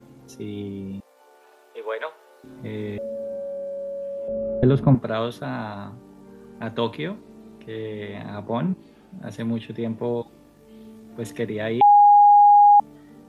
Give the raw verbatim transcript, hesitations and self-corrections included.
Sí. Y bueno. Eh, los comprados a, a Tokio, que a Japón. Hace mucho tiempo pues quería ir.